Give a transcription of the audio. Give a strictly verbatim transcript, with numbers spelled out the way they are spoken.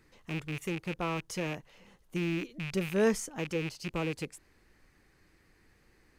and we think about uh, the diverse identity politics